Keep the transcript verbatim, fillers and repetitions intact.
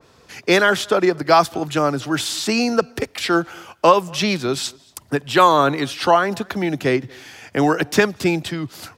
in our study of the Gospel of John is we're seeing the picture of Jesus that John is trying to communicate, and we're attempting to